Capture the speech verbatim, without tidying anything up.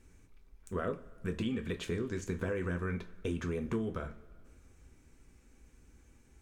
Well, the Dean of Lichfield is the Very Reverend Adrian Dauber.